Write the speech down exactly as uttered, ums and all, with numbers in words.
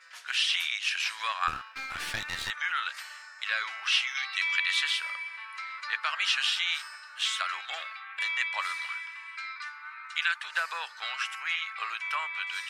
que si ce souverain a fait des émules, il a aussi eu des prédécesseurs. Et parmi ceux-ci, Salomon n'est pas le moins. Il a tout d'abord construit le temple de